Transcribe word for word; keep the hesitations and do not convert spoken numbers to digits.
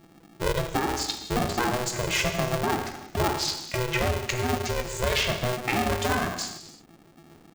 But at first, most animals go shopping at night. Plus, enjoy guaranteed fresh and returns.